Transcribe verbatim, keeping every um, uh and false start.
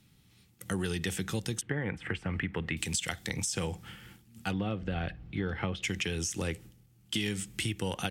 a really difficult experience for some people deconstructing. So I love that your house churches like give people a